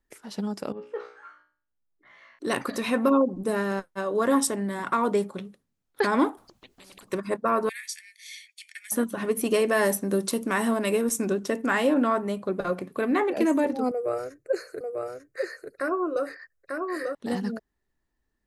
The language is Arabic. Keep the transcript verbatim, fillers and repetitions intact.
عشان اقعد في اول. لا، كنت بحب اقعد آه، ورا عشان اقعد اكل. فاهمه؟ يعني كنت بحب اقعد ورا عشان مثلا صاحبتي جايبه سندوتشات معاها وانا جايبه سندوتشات معايا ونقعد ناكل بقى وكده، كنا بنعمل كده نقسمها برضو. على بعض. اه والله. لا انا